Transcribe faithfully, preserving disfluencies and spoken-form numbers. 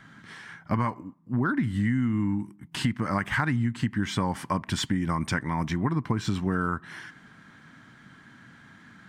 about where do you keep, like, how do you keep yourself up to speed on technology? What are the places where